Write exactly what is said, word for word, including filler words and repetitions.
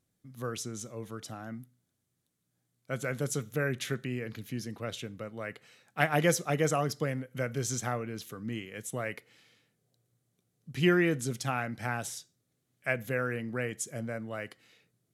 versus overtime? That's a, that's a very trippy and confusing question, but like, I, I guess, I guess I'll explain that this is how it is for me. It's like periods of time pass at varying rates. And then like